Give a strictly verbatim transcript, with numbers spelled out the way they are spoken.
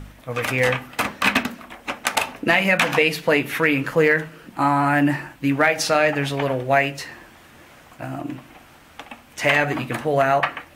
over here. Now you have the base plate free and clear. On the right side there's a little white um, tab that you can pull out.